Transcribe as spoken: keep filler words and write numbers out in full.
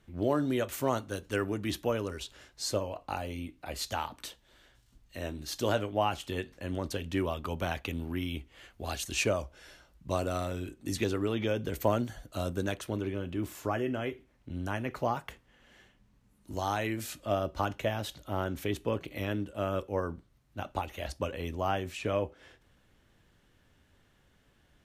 warned me up front that there would be spoilers, so I I stopped and still haven't watched it, and once I do, I'll go back and re-watch the show. But uh, these guys are really good. They're fun. Uh, the next one they're going to do Friday night, nine o'clock, live uh, podcast on Facebook and, uh, or not podcast, but a live show